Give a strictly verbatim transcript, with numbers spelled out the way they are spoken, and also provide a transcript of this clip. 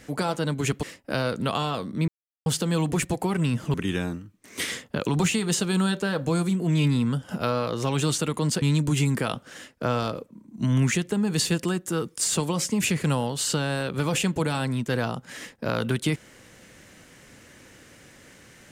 Koukáte nebo že... Po... No a mým hostem je Luboš Pokorný. Dobrý den. Luboši, vy se věnujete bojovým uměním, založil jste dokonce umění Budžinka. Můžete mi vysvětlit, co vlastně všechno se ve vašem podání teda do těch